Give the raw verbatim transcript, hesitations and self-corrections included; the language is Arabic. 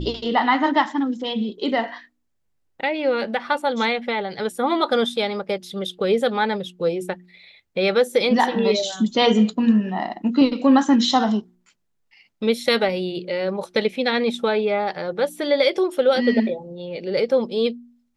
إيه لا انا عايزه ارجع ثانوي تاني، ايه ده. ايوه ده حصل معايا فعلا، بس هما ما كانوش يعني ما كانتش مش كويسه بمعنى مش كويسه، هي بس انتي لا مش مش لازم تكون، ممكن يكون مثلا مش شبهي. مش شبهي، آه، مختلفين عني شويه، آه، بس اللي لقيتهم في الوقت ده، امم. يعني اللي لقيتهم ايه،